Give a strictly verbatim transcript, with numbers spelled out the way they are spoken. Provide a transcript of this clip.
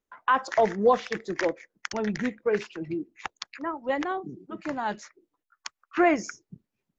act of worship to God when we give praise to Him. Now, we are now looking at praise